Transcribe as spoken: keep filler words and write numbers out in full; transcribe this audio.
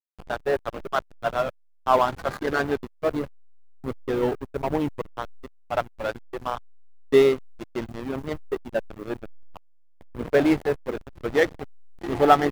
de esta matemática avanza cien años de historia, nos quedó un tema muy importante para mejorar el tema de, de el medio ambiente y la salud de nuestros. Muy felices por este proyecto, no solamente